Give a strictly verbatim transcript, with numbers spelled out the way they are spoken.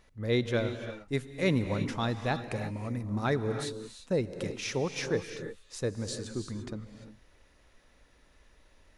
Major, if anyone tried that game on in my woods, they'd get short shrift, said Missus Hoopington.